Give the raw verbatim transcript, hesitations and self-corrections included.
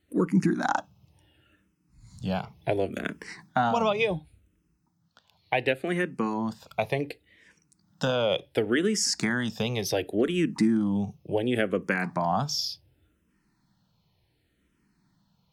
working through that. Yeah. I love that. Um, what about you? I definitely had both. I think the the really scary thing is, like, what do you do when you have a bad boss?